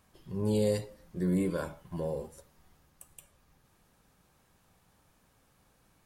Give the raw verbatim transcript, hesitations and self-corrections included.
Near the river mouth.